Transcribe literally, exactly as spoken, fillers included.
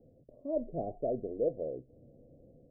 podcast I delivered